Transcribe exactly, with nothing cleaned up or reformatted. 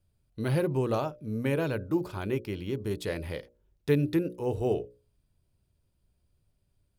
مہر بولا میرا لڈو کھانے کے لیے بے چین ہے، ٹن ٹن اوہو!